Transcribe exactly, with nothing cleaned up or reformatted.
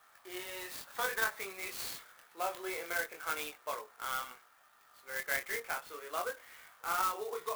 is photographing this lovely American honey bottle. Um, it's a very great drink, absolutely love it. Uh, what we've got